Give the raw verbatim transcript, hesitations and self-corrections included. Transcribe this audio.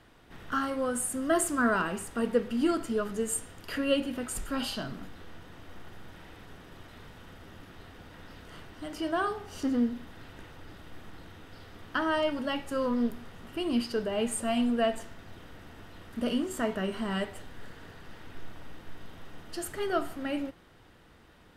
I was mesmerized by the beauty of this creative expression. And you know, I would like to finish today saying that the insight I had just kind of made